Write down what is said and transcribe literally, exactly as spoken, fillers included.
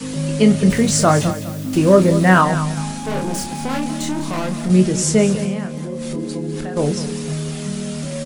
Infantry Sergeant, the organ now. It was quite too hard for me to sing and pedals.